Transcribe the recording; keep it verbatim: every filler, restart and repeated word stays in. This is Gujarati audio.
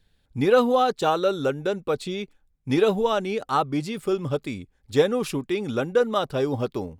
નિરહુઆ ચાલલ લંડન પછી નિરહુઆની આ બીજી ફિલ્મ હતી જેનું શૂટિંગ લંડનમાં થયું હતું.